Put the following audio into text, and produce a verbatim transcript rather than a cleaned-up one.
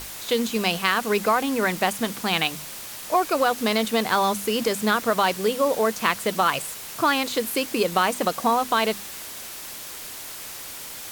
questions you may have regarding your investment planning. Orca Wealth Management, L L C does not provide legal or tax advice. Clients should seek the advice of a qualified